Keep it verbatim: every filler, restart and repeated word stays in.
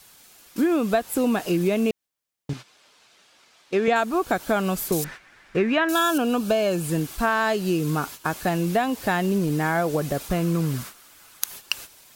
Wimu beto ma ewia ne ewia abu kakra no so ewia na no no bezin pa ye ma akandanka ni nyinara wada pen no mu